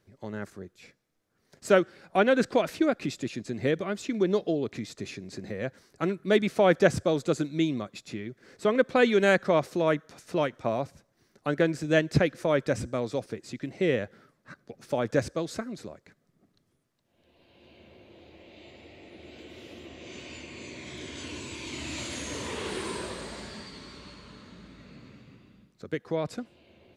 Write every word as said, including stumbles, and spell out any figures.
on average. So I know there's quite a few acousticians in here, but I assume we're not all acousticians in here. And maybe five decibels doesn't mean much to you. So I'm going to play you an aircraft flight, flight path. I'm going to then take five decibels off it so you can hear what five decibels sounds like. So a bit quieter.